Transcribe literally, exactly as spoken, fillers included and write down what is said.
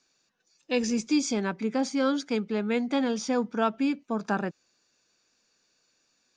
Existeixen aplicacions que implementen el seu propi porta-retorn.